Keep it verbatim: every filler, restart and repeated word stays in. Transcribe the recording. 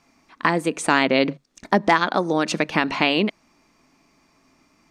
as excited about a launch of a campaign